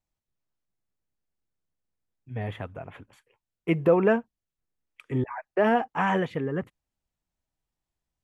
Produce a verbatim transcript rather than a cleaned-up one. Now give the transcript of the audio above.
ماشي، هبدأ انا في الأسئلة. إيه الدولة اللي عندها اعلى شلالات؟